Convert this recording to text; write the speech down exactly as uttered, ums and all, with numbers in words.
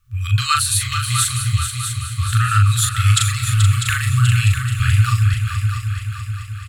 ముందు వరుస సీట్లు తీసుకుని అతను నన్ను స్టేజ్ మీద కూర్చోబెట్టాడేమో అని భయంగా ఉంది.